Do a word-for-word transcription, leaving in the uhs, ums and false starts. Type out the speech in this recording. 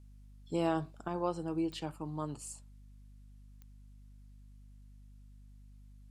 Yeah, I was in a wheelchair for months.